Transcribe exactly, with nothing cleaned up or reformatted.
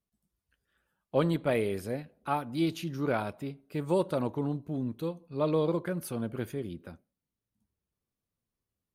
Ogni paese ha dieci giurati che votano con un punto la loro canzone preferita.